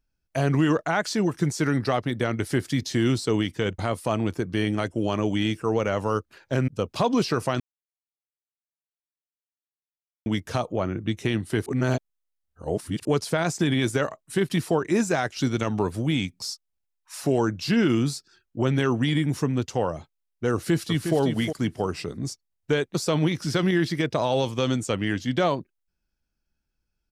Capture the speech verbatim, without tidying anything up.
And we were actually, we're considering dropping it down to fifty-two so we could have fun with it being like one a week or whatever. And the publisher finally, we cut one and it became fifty. What's fascinating is there fifty-four is actually the number of weeks for Jews when they're reading from the Torah. There are fifty-four, fifty-four weekly portions that some weeks, some years you get to all of them and some years you don't.